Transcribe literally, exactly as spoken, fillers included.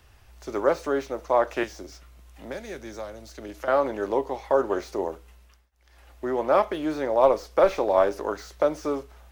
to the restoration of clock cases. Many of these items can be found in your local hardware store. We will not be using a lot of specialized or expensive